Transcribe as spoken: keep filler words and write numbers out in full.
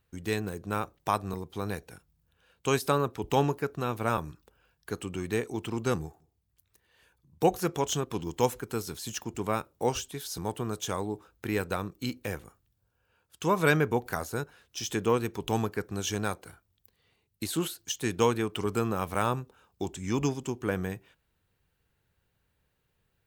дойде на една паднала планета. Той стана потомъкът на Авраам, като дойде от рода му. Бог започна подготовката за всичко това още в самото начало при Адам и Ева. В това време Бог каза, че ще дойде потомъкът на жената. Исус ще дойде от рода на Авраам, от Юдовото племе,